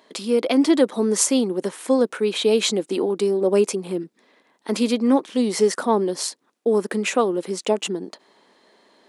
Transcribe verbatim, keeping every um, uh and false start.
He had entered upon the scene with a full appreciation of the ordeal awaiting him, and he did not lose his calmness or the control of his judgment.